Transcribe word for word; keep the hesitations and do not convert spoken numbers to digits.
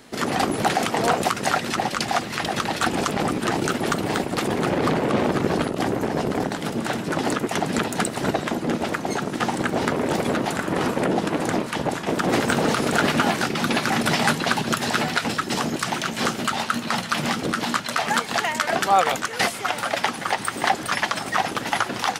Uwaga.